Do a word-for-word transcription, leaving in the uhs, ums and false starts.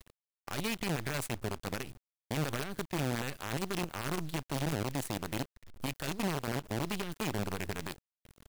IIT மெட்ராஸை பொறுத்தவரை இந்த வளாகத்தில் உள்ள அனைவரின் ஆரோக்கியத்தையும் உறுதி செய்வதில் இக்கல்வி நிறுவனம் உறுதியாக இருந்து வருகிறது.